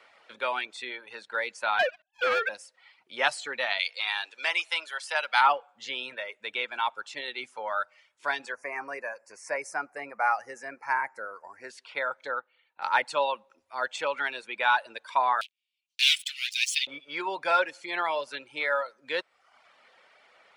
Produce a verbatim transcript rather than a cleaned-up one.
going to his gradeside service yesterday, and many things were said about Gene. They they gave an opportunity for friends or family to, to say something about his impact or, or his character. Uh, I told our children as we got in the car afterwards, I said, you will go to funerals and hear good